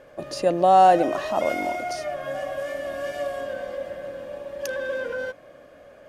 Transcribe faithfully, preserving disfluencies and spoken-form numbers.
يلا لي مع حر الموت.